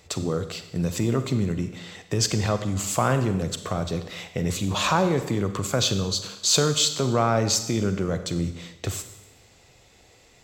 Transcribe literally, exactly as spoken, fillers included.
to work in the theater community. This can help you find your next project. And if you hire theater professionals, search the Rise Theater Directory to